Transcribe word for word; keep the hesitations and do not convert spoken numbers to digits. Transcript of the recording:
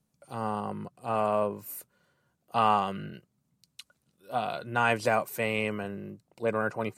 um, of um, uh, Knives Out fame and Blade Runner twenty